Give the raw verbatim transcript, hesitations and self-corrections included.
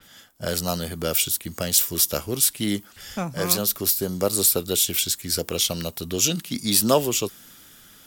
znany chyba wszystkim Państwu Stachurski. Aha. W związku z tym bardzo serdecznie wszystkich zapraszam na te dożynki i znowuż